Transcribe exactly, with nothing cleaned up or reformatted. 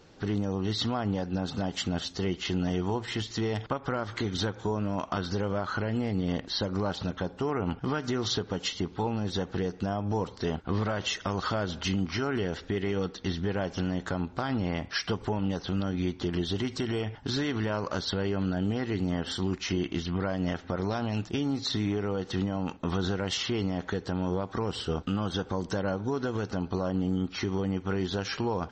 принял весьма неоднозначно встреченные в обществе поправки к закону о здравоохранении, согласно которым вводился почти полный запрет на аборты. Врач Алхаз Джинджолия в период избирательной кампании, что помнят многие телезрители, заявлял о своем намерении в случае избрания в парламент инициировать в нем возвращение к этому вопросу, но за полтора года в этом плане ничего не произошло.